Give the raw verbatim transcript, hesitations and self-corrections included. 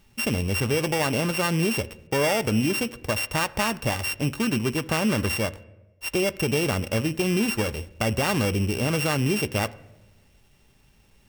Listening is available on Amazon Music, or all the music plus top podcasts included with your Prime membership. Stay up to date on everything newsworthy by downloading the Amazon Music app